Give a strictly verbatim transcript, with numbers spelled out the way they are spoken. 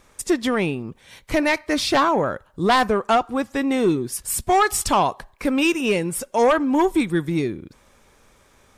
to dream. Connect the shower, lather up with the news, sports talk, comedians, or movie reviews.